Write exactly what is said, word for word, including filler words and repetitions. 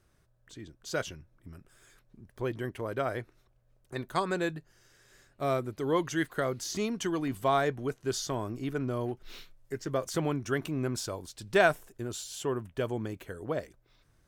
season, session, he meant, played Drink Till I Die, and commented uh, that the Rogues Reef crowd seemed to really vibe with this song, even though it's about someone drinking themselves to death in a sort of devil-may-care way.